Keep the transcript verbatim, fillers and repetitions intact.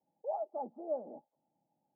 Why so serious?